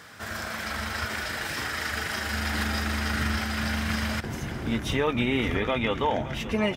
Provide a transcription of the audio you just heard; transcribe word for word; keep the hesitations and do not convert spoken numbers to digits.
이 지역이 외곽이어도 시키는